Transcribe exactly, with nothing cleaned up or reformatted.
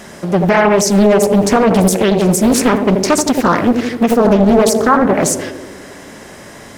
The various U S intelligence agencies have been testifying before the U S Congress